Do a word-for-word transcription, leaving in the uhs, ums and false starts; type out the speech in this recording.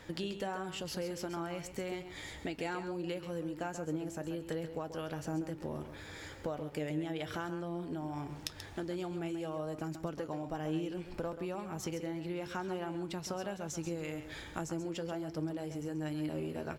Quita, yo soy de zona oeste, me quedaba muy lejos de mi casa, tenía que salir tres, cuatro horas antes por porque venía viajando, no, no tenía un medio de transporte como para ir propio, así que tenía que ir viajando, eran muchas horas, así que hace muchos años tomé la decisión de venir a vivir acá.